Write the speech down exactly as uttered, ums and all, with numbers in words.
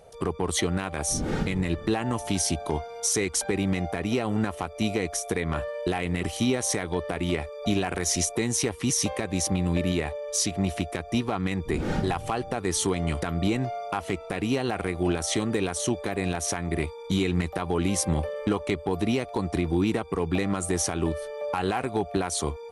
proporcionadas. En el plano físico, se experimentaría una fatiga extrema, la energía se agotaría, y la resistencia física disminuiría significativamente. La falta de sueño también afectaría la regulación del azúcar en la sangre y el metabolismo, lo que podría contribuir a problemas de salud. A largo plazo,